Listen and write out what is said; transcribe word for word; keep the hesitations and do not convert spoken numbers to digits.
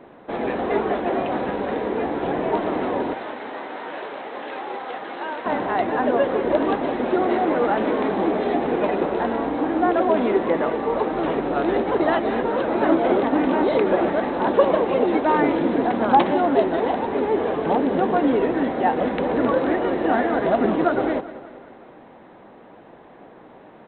はい、あの、正面のあの、あの、車の方にいるけど。知らない。一番、あの、真正面のね。どこにいる？いや、でも、それとしてはあれはね、やっぱり一番